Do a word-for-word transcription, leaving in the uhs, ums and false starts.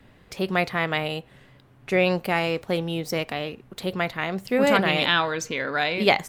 take my time. I drink, I play music, I take my time through We're it. We're talking I, hours here, right? Yes.